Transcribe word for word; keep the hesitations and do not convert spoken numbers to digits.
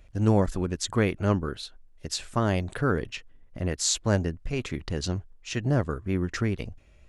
The North, with its great numbers, its fine courage, and its splendid patriotism, should never be retreating.